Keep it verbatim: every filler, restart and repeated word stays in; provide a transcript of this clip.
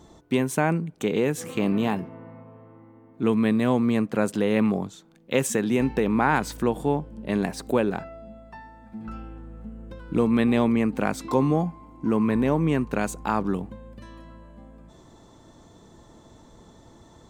Piensan que es genial. Lo meneo mientras leemos. Es el diente más flojo en la escuela. Lo meneo mientras como. Lo meneo mientras hablo.